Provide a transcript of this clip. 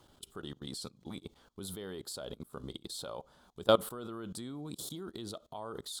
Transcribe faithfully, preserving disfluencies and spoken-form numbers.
pretty recently was very exciting for me. So without further ado, here is our exclusive